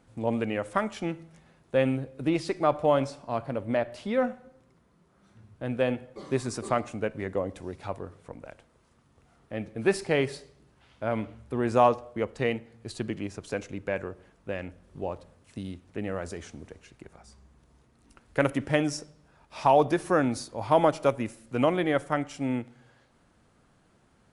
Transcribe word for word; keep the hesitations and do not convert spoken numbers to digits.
nonlinear function, then these sigma points are kind of mapped here. And then this is a function that we are going to recover from that. And in this case, um, the result we obtain is typically substantially better than what the linearization would actually give us. Kind of depends how different or how much does the, the nonlinear function